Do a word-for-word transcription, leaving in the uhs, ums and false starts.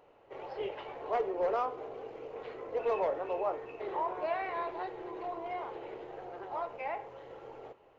See, where you go now? Diplomat number one. Okay, I got you go here. Okay.